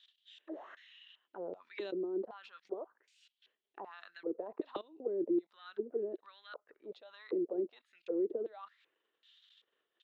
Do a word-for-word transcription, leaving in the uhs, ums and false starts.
We get a montage of looks, and then we're back at home where the blonde and brunette roll up each other in blankets and throw each other off.